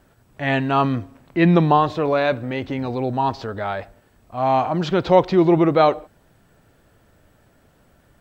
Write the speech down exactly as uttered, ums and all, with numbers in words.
and I'm in the monster lab making a little monster guy. Uh, I'm just going to talk to you a little bit about